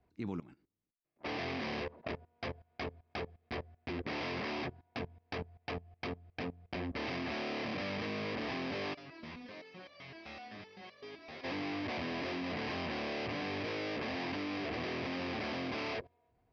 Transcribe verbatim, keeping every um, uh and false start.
y volumen.